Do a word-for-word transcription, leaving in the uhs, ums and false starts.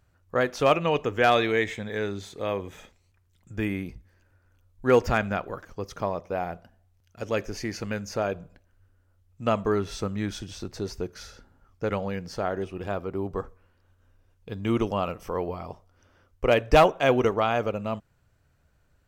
Right. So I don't know what the valuation is of the real-time network. Let's call it that. I'd like to see some inside numbers, some usage statistics that only insiders would have at Uber and noodle on it for a while. But I doubt I would arrive at a number